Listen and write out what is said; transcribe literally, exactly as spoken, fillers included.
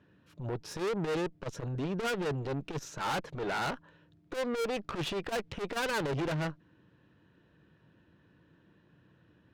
मुझसे मेरे पसंदीदा व्यंजन के साथ मिला तो मेरी खुशी का ठिकाना नहीं रहा।